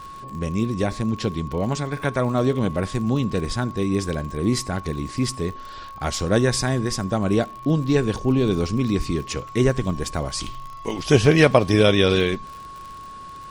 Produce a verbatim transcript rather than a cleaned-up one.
venir ya hace mucho tiempo. Vamos a rescatar un audio que me parece muy interesante y es de la entrevista que le hiciste a Soraya Sáenz de Santa María un diez de julio de dos mil dieciocho. Ella te contestaba así. ¿Usted sería partidaria de